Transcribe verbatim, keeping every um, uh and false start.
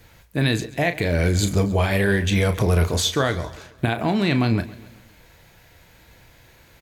then as echoes of the wider geopolitical struggle, not only among the